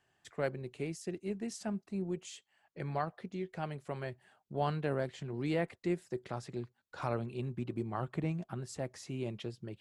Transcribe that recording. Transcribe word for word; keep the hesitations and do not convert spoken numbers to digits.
describe in the case study, is this something which a marketer coming from a one direction reactive, the classical coloring in B two B marketing, unsexy and just make